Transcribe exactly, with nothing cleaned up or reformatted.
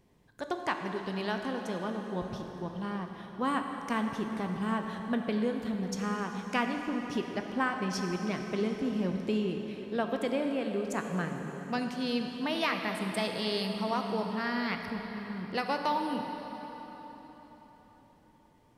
ก็ต้องกลับมาดูตัวนี้แล้วถ้าเราเจอว่าเรากลัวผิดกลัวพลาดว่าการผิดการพลาดมันเป็นเรื่องธรรมชาติการที่คุณผิดและพลาดในชีวิตเนี่ยเป็นเรื่องที่เฮลตี้เราก็จะได้เรียนรู้จากมันบางทีไม่อยากตัดสินใจเองเพราะว่ากลัวพลาดแล้วก็ต้อง